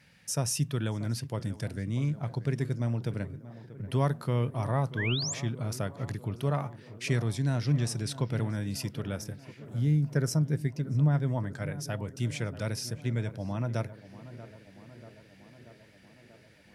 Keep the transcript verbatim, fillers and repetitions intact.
Sa siturile unde nu se poate interveni acoperite cât mai multă vreme. Doar că aratul și asta, agricultura și eroziunea ajunge să descopere unele din siturile astea. E interesant, efectiv, nu mai avem oameni care să aibă timp și răbdare să se plimbe de pomană, dar